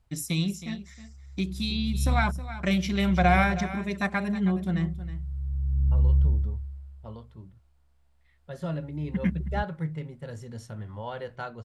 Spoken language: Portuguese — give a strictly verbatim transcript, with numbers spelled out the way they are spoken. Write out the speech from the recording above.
essência e que, sei lá, pra gente lembrar de aproveitar cada minuto, né? Falou tudo, falou tudo. Mas olha, menino, obrigado por ter me trazido essa memória, tá?